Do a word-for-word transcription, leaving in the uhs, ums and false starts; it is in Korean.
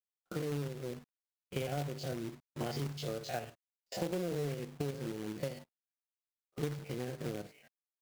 그 대하도 참 맛있죠. 잘 소금을 구워서 먹는데 그것도 괜찮았던 것 같아요.